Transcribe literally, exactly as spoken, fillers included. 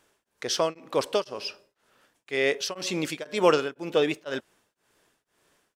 que son costosos, que son significativos desde el punto de vista del